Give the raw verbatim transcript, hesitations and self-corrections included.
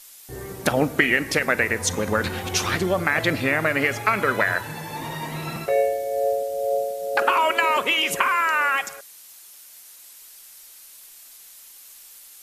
Don't be intimidated, Squidward. Try to imagine him in his underwear. Oh no, he's hot!